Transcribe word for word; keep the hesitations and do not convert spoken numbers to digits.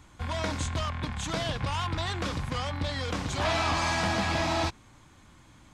Won't stop the trip, I'm in the front of your train.